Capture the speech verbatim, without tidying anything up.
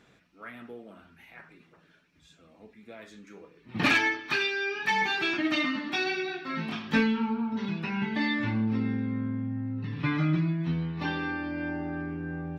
ramble when I'm happy. So I hope you guys enjoy it.